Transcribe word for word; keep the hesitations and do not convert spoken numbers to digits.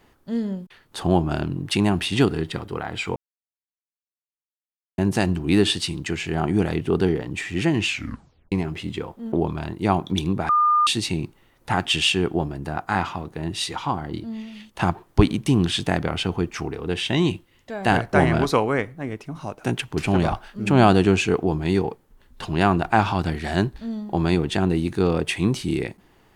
嗯，从我们精酿啤酒的角度来说，在努力的事情就是让越来越多的人去认识精酿啤酒。嗯、我们要明白事情它只是我们的爱好跟喜好而已，嗯、它不一定是代表社会主流的身影。对，但但也无所谓，那也挺好的。但这不重要，嗯、重要的就是我们有同样的爱好的人，嗯、我们有这样的一个群体，